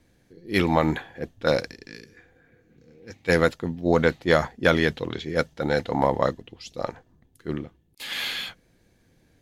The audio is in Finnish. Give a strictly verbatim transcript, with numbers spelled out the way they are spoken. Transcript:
ilman, että etteivätkö vuodet ja jäljet olisi jättäneet omaa vaikutustaan. Kyllä.